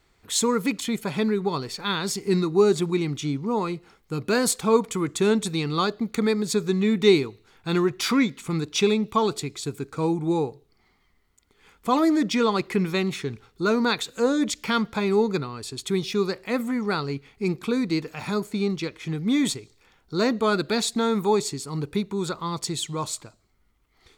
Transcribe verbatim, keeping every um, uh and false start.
saw a victory for Henry Wallace as, in the words of William G. Roy, the best hope to return to the enlightened commitments of the New Deal and a retreat from the chilling politics of the Cold War. Following the July convention, Lomax urged campaign organisers to ensure that every rally included a healthy injection of music, led by the best-known voices on the People's Artists roster.